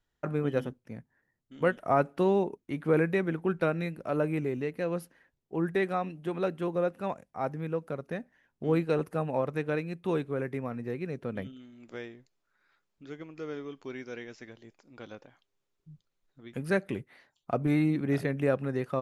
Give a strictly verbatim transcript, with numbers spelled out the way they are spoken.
भी में जा हम्म। सकती हैं। हम्म। बट आज तो इक्वेलिटी बिल्कुल टर्न अलग ही ले लिया, क्या बस उल्टे काम, जो मतलब जो गलत काम आदमी लोग करते हैं वही हम्म। गलत काम औरतें करेंगी तो इक्वेलिटी मानी जाएगी, नहीं तो नहीं। हम्म, वही। जो कि मतलब बिल्कुल पूरी तरीके से गलत गलत है अभी। Exactly exactly. अभी रिसेंटली आपने देखा